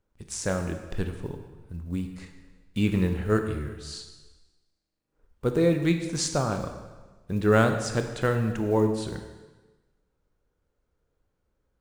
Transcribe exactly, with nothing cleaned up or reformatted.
It sounded pitiful and weak, even in her ears. But they had reached the stile, and Durrance had turned towards her.